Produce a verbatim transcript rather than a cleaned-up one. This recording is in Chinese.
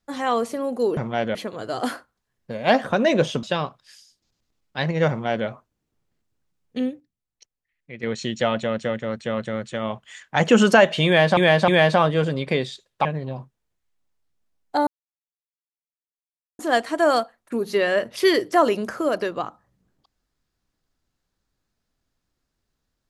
还有星露谷什么来着？什么的。对，哎，和那个是像，哎，那个叫什么来着？嗯，那个游戏叫叫叫叫叫叫叫，哎，就是在平原上，平原上，平原上，就是你可以是打那个叫想起来它的主角是叫林克，对吧？